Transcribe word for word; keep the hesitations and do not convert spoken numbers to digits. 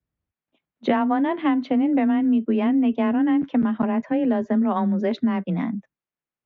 جوانان همچنین به من میگویند نگرانند که مهارت‌های لازم را آموزش نبینند.